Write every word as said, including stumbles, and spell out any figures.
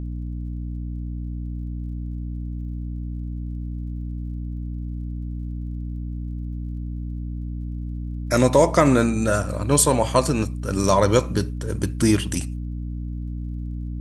انا اتوقع ان إن هنوصل لمرحله ان العربيات بت... بتطير دي.